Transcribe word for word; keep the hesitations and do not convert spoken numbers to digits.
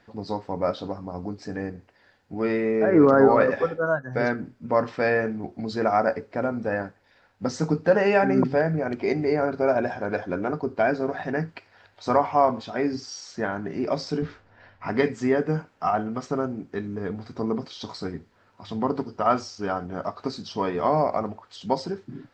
نظافة بقى شبه معجون سنان ايوه ايوه، كل وروائح، ده انا هجهزه. فاهم، برفان، مزيل عرق، الكلام ده يعني. بس كنت انا ايه يعني، امم. فاهم يعني، كأني ايه يعني طالع رحلة رحلة اللي انا كنت عايز اروح هناك. بصراحة مش عايز يعني ايه اصرف حاجات زيادة على مثلا المتطلبات الشخصية، عشان برضه كنت عايز يعني اقتصد شوية. اه انا ما كنتش بصرف،